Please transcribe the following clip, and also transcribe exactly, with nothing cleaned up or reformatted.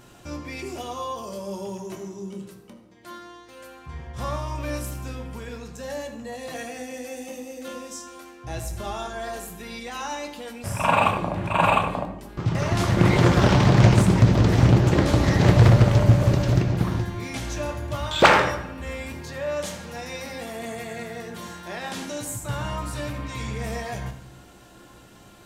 Behold, home is the wilderness, as far as the eye can see. Each upon nature's plan, and the sounds in the air.